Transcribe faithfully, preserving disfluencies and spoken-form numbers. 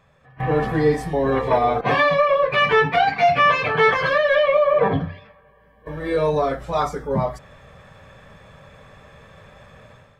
Or it creates more of a, a real uh, classic rock.